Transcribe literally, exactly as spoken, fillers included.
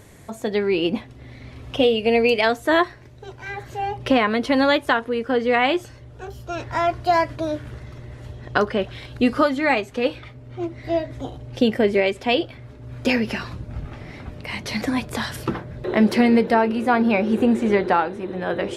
Elsa to read. Okay, you're gonna read Elsa? Okay, I'm gonna turn the lights off. Will you close your eyes? Okay, you close your eyes, okay? Can you close your eyes tight? There we go. Gotta turn the lights off. I'm turning the doggies on here. He thinks these are dogs even though they're